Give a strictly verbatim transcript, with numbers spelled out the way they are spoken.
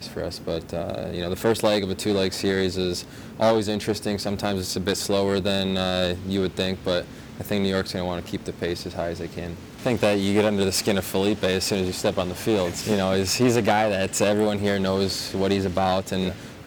for us, but uh, you know, the first leg of a two-leg series is always interesting. Sometimes it's a bit slower than uh, you would think, but I think New York's going to want to keep the pace as high as they can. I think that you get under the skin of Felipe as soon as you step on the field. You know, he's, he's a guy that everyone here knows what he's about, and